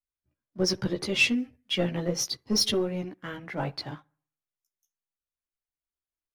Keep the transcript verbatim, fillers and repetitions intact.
was a politician, journalist, historian and writer.